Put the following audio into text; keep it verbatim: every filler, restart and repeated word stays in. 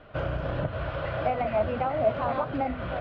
Đây là nhà thi đấu thể thao Bắc Ninh.